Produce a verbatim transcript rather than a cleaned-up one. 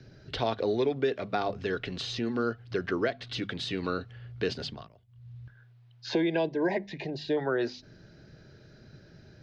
talk a little bit about their consumer, their direct-to-consumer business model. So, you know, direct-to-consumer is